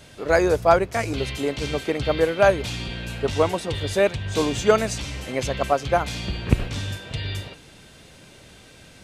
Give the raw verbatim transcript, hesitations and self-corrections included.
radio de fábrica y los clientes no quieren cambiar el radio. Te podemos ofrecer soluciones en esa capacidad.